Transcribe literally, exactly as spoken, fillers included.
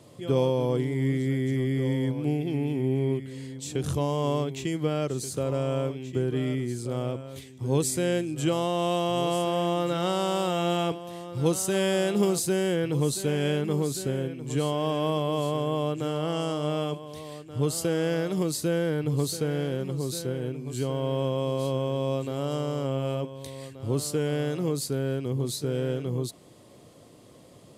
داییمون چه خاکی بر سرم بریزم. حسین جانم، حسین حسین حسین حسین جانم، حسین حسین حسین حسین جانم، حسین حسین حسین حسین